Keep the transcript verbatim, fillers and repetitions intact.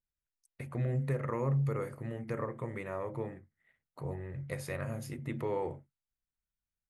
Es como un terror, pero es como un terror combinado con, con escenas así tipo